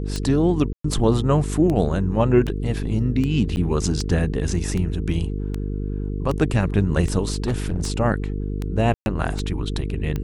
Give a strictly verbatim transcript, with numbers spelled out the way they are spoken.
Still, the prince was no fool, and wondered if indeed he was as dead as he seemed to be. But the captain lay so stiff and stark that at last he was taken in.